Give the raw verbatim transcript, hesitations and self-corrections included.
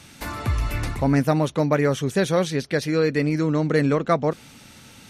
Comenzamos con varios sucesos y es que ha sido detenido un hombre en Lorca por